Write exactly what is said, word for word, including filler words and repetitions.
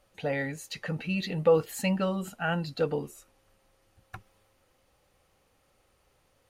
players to compete in both singles and doubles.